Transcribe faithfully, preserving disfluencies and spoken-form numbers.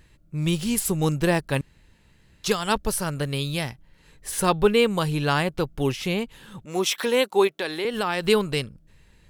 मिगी समुंदरै कंढै जाना पसंद नेईं ऐ। सभनें महिलाएं ते पुरशें मुश्कलें कोई टल्ले लाए दे होंदे न।